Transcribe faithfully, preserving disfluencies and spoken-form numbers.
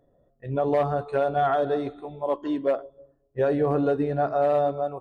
إن الله كان عليكم رقيبا. يا أيها الذين آمنوا